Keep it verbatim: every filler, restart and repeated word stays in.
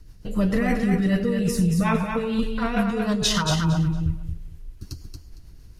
Quadrati operatori subacquei avio-lanciabili.